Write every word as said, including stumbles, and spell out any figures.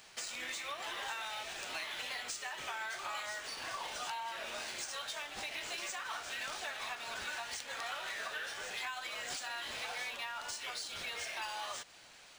As usual, um, Whitney and Steph are, are um, still trying to figure things out. You know, they're having a few bumps in the road. Callie is uh, figuring out how she feels about